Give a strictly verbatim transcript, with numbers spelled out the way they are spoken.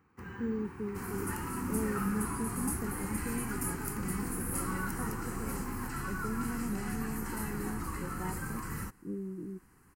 그, 그, 그, 어, muchísimas personas tienen atracciones que por lo menos parece que esto es una manera muy bonita de ayudarse y